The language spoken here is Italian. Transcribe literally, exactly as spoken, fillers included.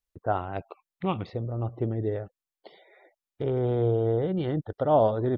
Ecco. No, mi sembra un'ottima idea. E, e niente, però ti